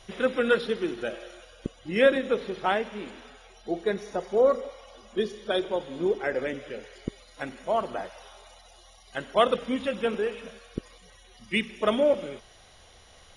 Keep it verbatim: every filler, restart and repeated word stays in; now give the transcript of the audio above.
Entrepreneurship is there. Here is the society who can support this type of new adventures. And for that, and for the future generation, we promote it.